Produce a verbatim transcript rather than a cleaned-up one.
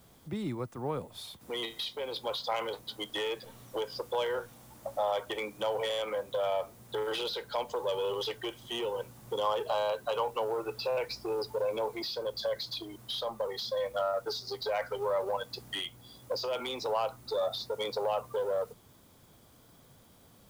be with the Royals? When you spend as much time as we did with the player, uh, getting to know him, and uh, there was just a comfort level. It was a good feel. And, you know, I, I, I don't know where the text is, but I know he sent a text to somebody saying, uh, this is exactly where I want it to be. And so that means a lot to us. That means a lot that uh,